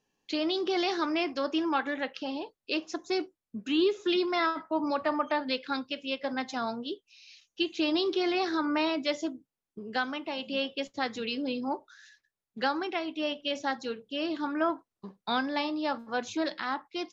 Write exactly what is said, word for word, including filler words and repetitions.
Training के लिए हमने दो तीन मॉडल रखे हैं। एक सबसे ब्रीफली मैं आपको मोटा मोटा रेखांकित ये करना चाहूंगी कि ट्रेनिंग के लिए हमें, जैसे गवर्नमेंट आईटीआई के साथ जुड़ी हुई हूँ, गवर्नमेंट आईटीआई के साथ जुड़ के हम लोग ऑनलाइन या वर्चुअल ऐप के